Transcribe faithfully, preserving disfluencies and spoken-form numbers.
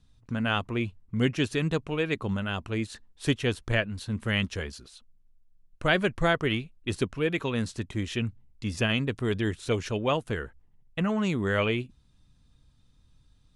monopoly merges into political monopolies, such as patents and franchises. Private property is a political institution designed to further social welfare, and only rarely